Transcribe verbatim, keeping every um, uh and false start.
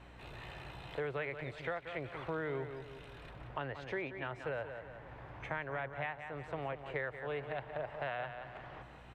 there was like a construction crew on the street. Now instead of trying to ride past them somewhat carefully,